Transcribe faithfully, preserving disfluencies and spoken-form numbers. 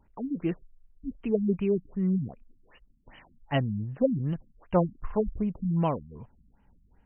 and just put the idea tonight, and then start properly tomorrow.